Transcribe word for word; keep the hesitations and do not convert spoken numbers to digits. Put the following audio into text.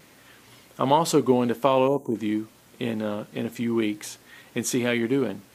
I'm also going to follow up with you in, uh, in a few weeks and see how you're doing.